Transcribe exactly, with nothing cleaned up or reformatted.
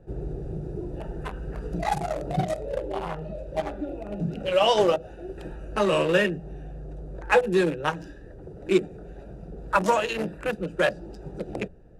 Hello, hello, Lynn. How you doing, lad? I brought you a Christmas present.